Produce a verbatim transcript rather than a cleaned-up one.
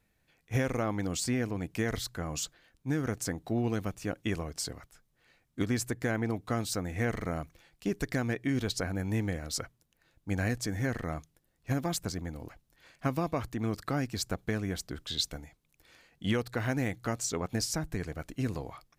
Herra on minun sieluni kerskaus, nöyrät sen kuulevat ja iloitsevat. Ylistäkää minun kanssani Herraa, kiittäkäämme yhdessä hänen nimeänsä. Minä etsin Herraa, ja hän vastasi minulle. Hän vapahti minut kaikista peljästyksistäni. Jotka häneen katsovat, ne säteilevät iloa.